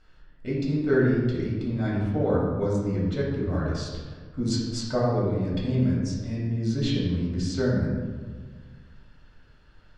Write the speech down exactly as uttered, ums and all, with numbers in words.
eighteen thirty to eighteen ninety-four was the objective artist, whose scholarly attainments and musicianly discernment